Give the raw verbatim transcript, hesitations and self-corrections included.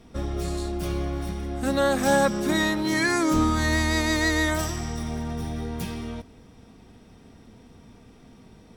And a happy new year.